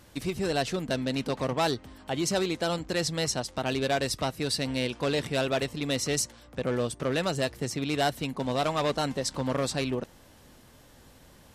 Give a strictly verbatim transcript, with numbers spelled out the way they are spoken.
Edificio de la Xunta en Benito Corval. Allí se habilitaron tres mesas para liberar espacios en el Colegio Álvarez Limeses, pero los problemas de accesibilidad incomodaron a votantes como Rosa y Lourdes.